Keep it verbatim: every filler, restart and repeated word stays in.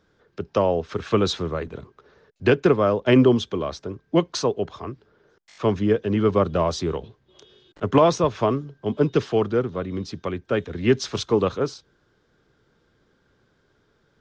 betaal vir vullisverwydering. Dit terwyl eiendomsbelasting ook sal opgaan vanweë 'n nuwe waardasierol. In plaas daarvan om in te vorder wat die munisipaliteit reeds verskuldig is,